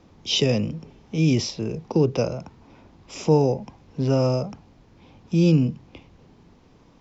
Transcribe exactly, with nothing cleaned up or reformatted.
is good for the